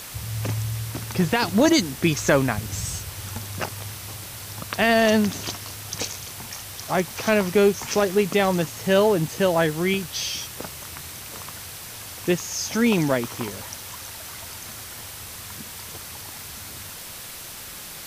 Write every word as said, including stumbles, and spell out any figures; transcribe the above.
Because that wouldn't be so nice. And I kind of go slightly down this hill until I reach this stream right here.